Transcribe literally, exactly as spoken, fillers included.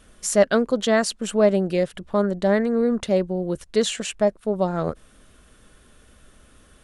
set Uncle Jasper's wedding gift upon the dining room table with disrespectful violence.